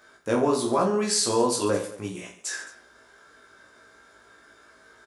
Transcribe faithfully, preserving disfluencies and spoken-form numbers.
There was one resource left me yet.